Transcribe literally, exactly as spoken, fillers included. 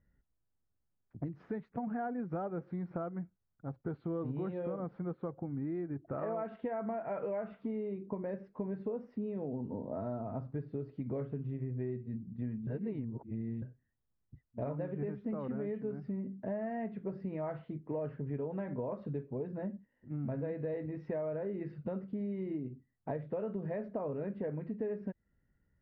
A gente se sente tão realizado assim, sabe? As pessoas Sim, gostando eu, assim da sua comida e eu tal. acho que a ma- eu acho que comece, começou assim, o- a- as pessoas que gostam de viver de, de, de, Animo. de- ela Nome deve de ter esse restaurante, sentimento né? assim. É, tipo assim, eu acho que, lógico, virou um negócio depois, né? Mas a Uhum. ideia inicial era isso. Tanto que a história do restaurante é muito interessante.